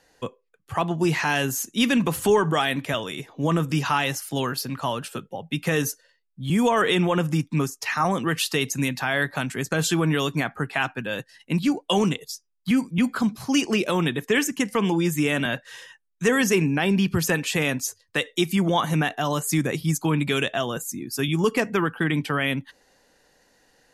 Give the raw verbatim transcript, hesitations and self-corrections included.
probably has, even before Brian Kelly, one of the highest floors in college football, because you are in one of the most talent-rich states in the entire country, especially when you're looking at per capita, and you own it. You you completely own it. If there's a kid from Louisiana, there is a ninety percent chance that if you want him at L S U, that he's going to go to L S U. So you look at the recruiting terrain.